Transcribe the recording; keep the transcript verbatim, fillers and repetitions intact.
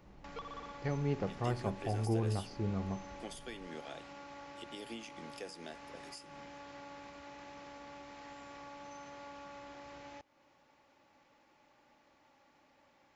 Tell me the price of Pongo Nasi Lemak. Construit une muraille et érige une casemate avec ses...